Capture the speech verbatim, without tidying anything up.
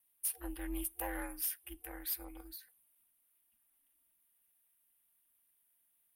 underneath Daryl's guitar solos.